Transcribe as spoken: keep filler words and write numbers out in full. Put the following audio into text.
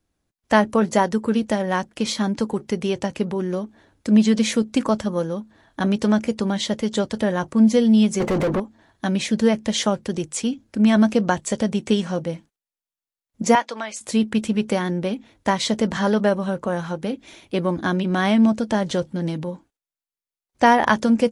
তারপর জাদুকরী তার রাগকে শান্ত করতে দিয়ে তাকে বলল, তুমি যদি সত্যি কথা বলো, আমি তোমাকে তোমার সাথে যতটা রাপুঞ্জেল নিয়ে যেতে দেব। আমি শুধু একটা শর্ত দিচ্ছি, তুমি আমাকে বাচ্চাটা দিতেই হবে। যা তোমার স্ত্রী পৃথিবীতে আনবে তার সাথে ভালো ব্যবহার করা হবে এবং আমি মায়ের মতো তার যত্ন নেব। তার আতঙ্কে